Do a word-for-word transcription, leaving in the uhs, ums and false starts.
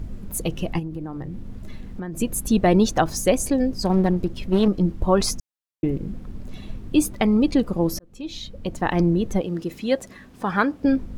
Sitzecke eingenommen. Man sitzt hierbei nicht auf Sesseln, sondern bequem in Polsterstühlen. Ist ein mittelgroßer Tisch, etwa ein Meter im Geviert, vorhanden,